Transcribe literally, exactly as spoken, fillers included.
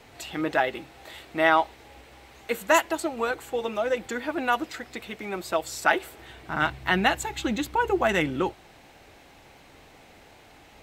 intimidating. Now, if that doesn't work for them though, they do have another trick to keeping themselves safe, uh, and that's actually just by the way they look.